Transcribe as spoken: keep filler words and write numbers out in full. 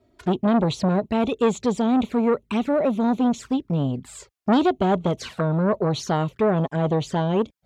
Sleep Number Smart Bed is designed for your ever-evolving sleep needs. Need a bed that's firmer or softer on either side?